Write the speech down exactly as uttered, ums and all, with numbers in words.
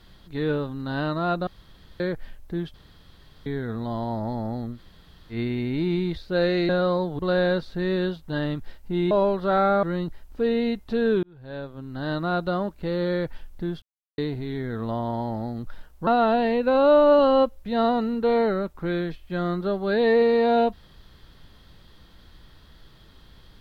give, and I don't care to stay here long. He says, bless his name. He calls our bring feet to heaven, and I don't care to stay here long. Right up yonder, Christians away up